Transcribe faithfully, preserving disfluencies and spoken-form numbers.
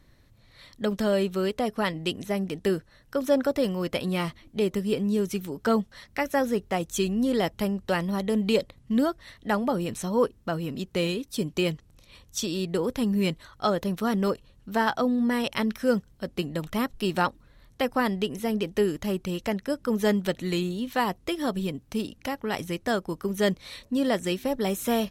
Đồng thời với tài khoản định danh điện tử, công dân có thể ngồi tại nhà để thực hiện nhiều dịch vụ công, các giao dịch tài chính như là thanh toán hóa đơn điện, nước, đóng bảo hiểm xã hội, bảo hiểm y tế, chuyển tiền. Chị Đỗ Thanh Huyền ở thành phố Hà Nội và ông Mai An Khương ở tỉnh Đồng Tháp kỳ vọng tài khoản định danh điện tử thay thế căn cước công dân vật lý và tích hợp hiển thị các loại giấy tờ của công dân như là giấy phép lái xe,